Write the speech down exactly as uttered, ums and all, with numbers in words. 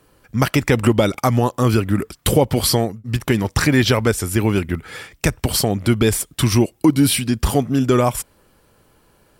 Market cap global à moins un virgule trois pour cent. Bitcoin en très légère baisse à zéro virgule quatre pour cent de baisse, toujours au-dessus des trente mille dollars.